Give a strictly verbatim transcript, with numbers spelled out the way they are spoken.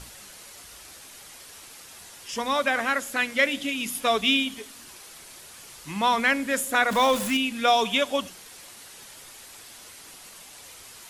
شما در هر سنگری که ایستادید مانند سربازی لایق و